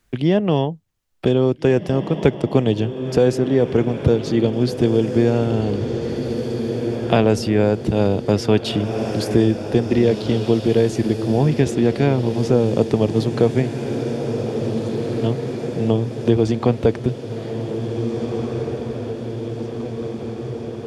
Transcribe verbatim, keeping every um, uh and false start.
Guía no, pero todavía tengo contacto con ella. ¿Sabes? Se le iba a preguntar si, digamos, usted vuelve a, a la ciudad, a, a Sochi, ¿usted tendría a quien volver a decirle como, oiga, estoy acá, vamos a, a tomarnos un café? ¿No? No, dejó sin contacto.